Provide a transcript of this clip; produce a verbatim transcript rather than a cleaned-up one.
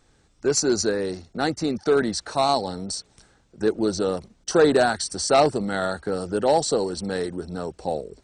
This is a nineteen thirties Collins that was a trade axe to South America that also is made with no pole.